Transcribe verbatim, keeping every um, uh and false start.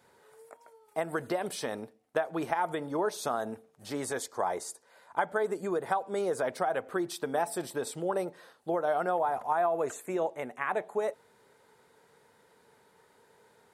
and redemption that we have in your Son, Jesus Christ. I pray that you would help me as I try to preach the message this morning. Lord, I know I, I always feel inadequate.